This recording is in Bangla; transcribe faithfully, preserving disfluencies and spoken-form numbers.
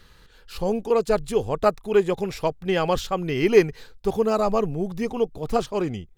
শঙ্করাচার্য হঠাৎ করে যখন স্বপ্নে আমার সামনে এলেন, তখন আর আমার মুখ দিয়ে কোনও কথা সরেনি।